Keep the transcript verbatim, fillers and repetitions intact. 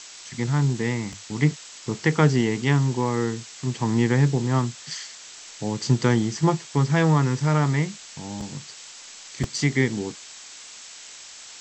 주긴 하는데 우리 여태까지 얘기한 걸 좀 정리를 해보면 어, 진짜 이 스마트폰 사용하는 사람의 어, 규칙을 뭐